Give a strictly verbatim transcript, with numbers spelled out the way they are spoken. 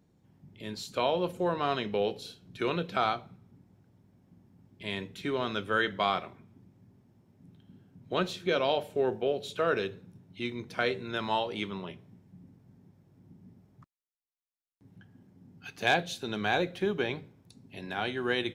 Install the four mounting bolts, two on the top and two on the very bottom. Once you've got all four bolts started, you can tighten them all evenly. Attach the pneumatic tubing, and now you're ready to